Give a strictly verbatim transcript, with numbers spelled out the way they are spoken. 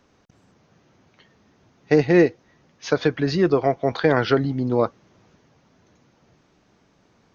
Hé hé! ça fait plaisir de rencontrer un joli minois.